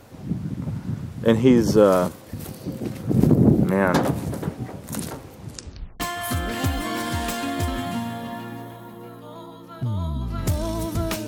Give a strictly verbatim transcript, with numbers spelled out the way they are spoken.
And he's, uh, man.